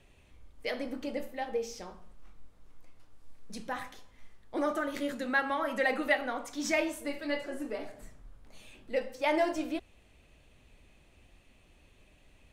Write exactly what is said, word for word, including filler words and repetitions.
Faire des bouquets de fleurs des champs. Du parc, on entend les rires de maman et de la gouvernante qui jaillissent des fenêtres ouvertes. Le piano du virage.